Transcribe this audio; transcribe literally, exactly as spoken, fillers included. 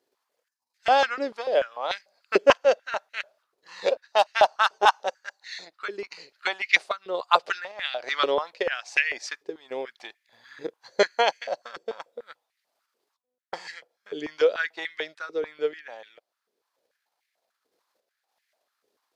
Eh, non è vero, eh? quelli, quelli che fanno apnea arrivano anche a sei sette minuti. L'indo- che ha inventato l'indovinello.